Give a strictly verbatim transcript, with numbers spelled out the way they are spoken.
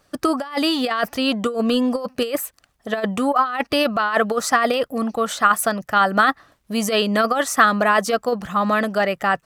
पुर्तगाली यात्री डोमिङ्गो पेस र डुआर्टे बारबोसाले उनको शासनकालमा विजयनगर साम्राज्यको भ्रमण गरेका